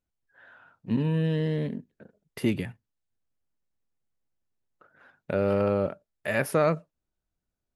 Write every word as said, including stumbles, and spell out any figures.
हम्म, ठीक है। अ, ऐसा